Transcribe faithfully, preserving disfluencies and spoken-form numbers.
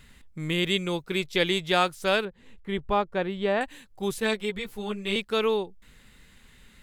मेरी नौकरी चली जाह्‌ग, सर। कृपा करियै कुसै गी बी फोन नेईं करो।